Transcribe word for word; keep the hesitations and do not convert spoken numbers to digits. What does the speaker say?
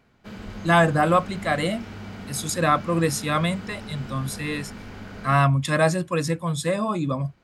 La verdad lo aplicaré, eso será progresivamente, entonces, nada, muchas gracias por ese consejo y vamos